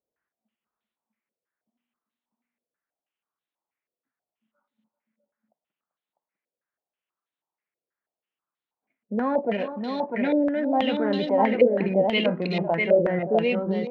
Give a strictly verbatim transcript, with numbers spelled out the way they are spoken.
No, pero No, pero no, no es no, malo, no, pero no es literal malo, pero literal escribirte lo que me escribirte pasó, lo o que sea, me estuve pasó.